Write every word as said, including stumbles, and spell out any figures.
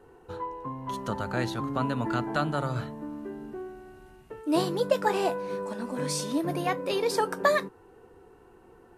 きっと高い食パンでも買ったんだろう。ねえ見てこれ、この頃 シーエム でやっている食パン。